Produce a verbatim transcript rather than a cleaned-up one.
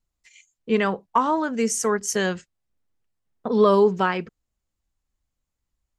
You know, all of these sorts of low vibrations